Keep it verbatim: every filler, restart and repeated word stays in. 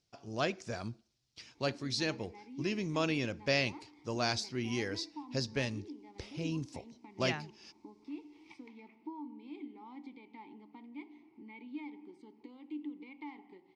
like them. Like, for example, leaving money in a bank the last three years has been painful. Like, yeah.